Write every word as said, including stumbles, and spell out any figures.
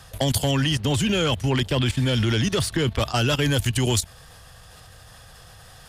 entre en lice dans une heure pour les quarts de finale de la Leaders Cup à l'Arena Futuros.